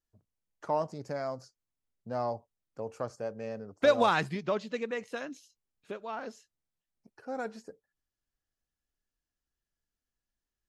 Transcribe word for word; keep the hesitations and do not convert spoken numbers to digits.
Karl-Anthony Towns, no, don't trust that man in the playoffs. Fit-wise, do, don't you think it makes sense? Fit-wise? Could I just